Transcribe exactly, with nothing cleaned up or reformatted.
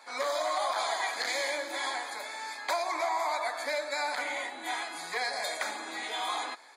Lord, I cannot. Oh Lord, I cannot. Yeah.